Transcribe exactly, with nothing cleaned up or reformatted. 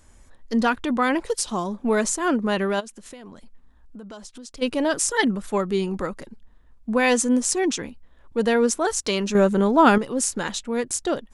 In Doctor Barnicott's hall, where a sound might arouse the family, the bust was taken outside before being broken, whereas in the surgery, where there was less danger of an alarm, it was smashed where it stood.